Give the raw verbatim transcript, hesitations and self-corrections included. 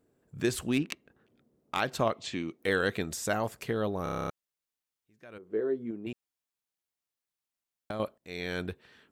This week, I talked to Eric in South Carolina. He's got a very unique and